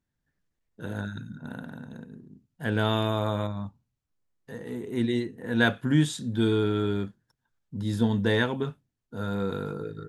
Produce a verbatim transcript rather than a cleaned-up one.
Euh, elle a, elle est, elle a plus de, disons, d'herbe. Euh,